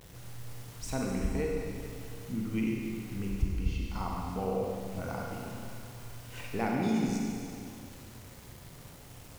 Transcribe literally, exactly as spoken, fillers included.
Ça nous le fait, nous devons mettre le péché à mort dans la vie. La mise